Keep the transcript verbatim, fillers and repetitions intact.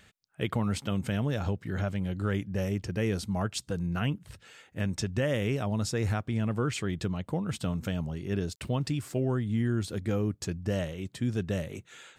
Hey, Cornerstone family, I hope you're having a great day. Today is March the ninth, and today I want to say happy anniversary to my Cornerstone family. It is twenty-four years ago today, to the day,